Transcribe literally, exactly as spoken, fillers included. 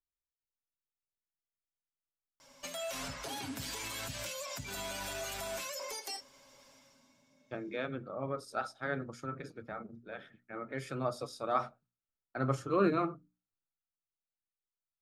كان جامد اه، بس احسن حاجه ان برشلونه كسبت يا عم في الاخر، يعني ما كانش ناقصه الصراحه. انا برشلوني اه.